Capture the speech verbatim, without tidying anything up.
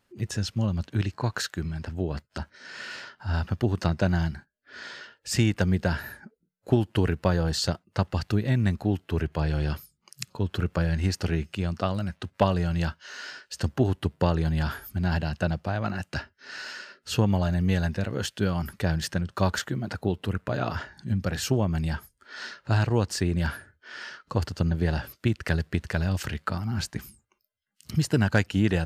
itse asiassa molemmat yli kaksikymmentä vuotta. Me puhutaan tänään siitä, mitä kulttuuripajoissa tapahtui ennen kulttuuripajoja. Kulttuuripajojen historiikkiin on tallennettu paljon ja sitä on puhuttu paljon ja me nähdään tänä päivänä, että suomalainen mielenterveystyö on käynnistänyt kaksikymmentä kulttuuripajaa ympäri Suomen ja vähän Ruotsiin ja kohta tonne vielä pitkälle pitkälle Afrikkaan asti. Mistä nämä kaikki ideat